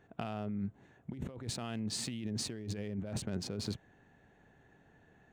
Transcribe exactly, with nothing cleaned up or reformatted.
Um, we focus on seed and Series A investments, so this is